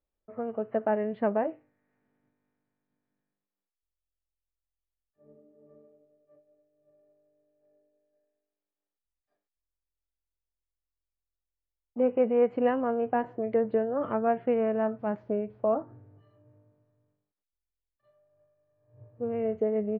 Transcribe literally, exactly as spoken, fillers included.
Phone করতে পারেন সবাই। ঢেকে দিয়েছিলাম আমি পাঁচ মিনিটের জন্য, আবার ফিরে এলাম পাঁচ মিনিট পর। নেড়ে চেড়ে